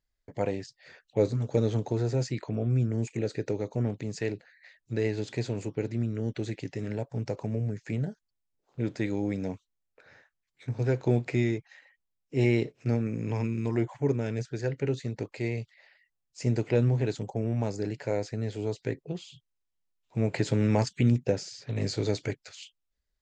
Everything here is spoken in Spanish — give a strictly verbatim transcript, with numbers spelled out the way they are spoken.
paredes. Cuando, cuando son cosas así como minúsculas que toca con un pincel de esos que son súper diminutos y que tienen la punta como muy fina, yo te digo, uy, no. O sea, como que eh, no, no, no lo digo por nada en especial, pero siento que siento que las mujeres son como más delicadas en esos aspectos, como que son más finitas en esos aspectos.